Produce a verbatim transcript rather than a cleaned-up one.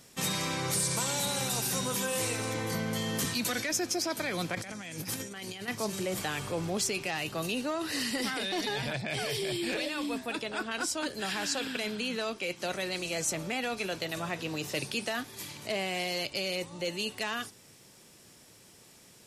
¿Y por qué has hecho esa pregunta, Carmen? Mañana completa, con música y con Higo. Bueno, pues porque nos ha, sor- nos ha sorprendido que Torre de Miguel Sesmero, que lo tenemos aquí muy cerquita, eh, eh, dedica